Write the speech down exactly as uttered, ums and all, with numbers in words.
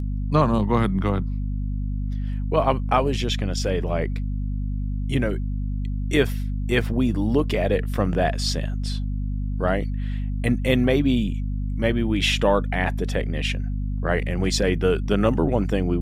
No, no, go ahead and go ahead. Well, I, I was just going to say, like, you know, if if we look at it from that sense, right, and and maybe maybe we start at the technician, right, and we say the the number one thing we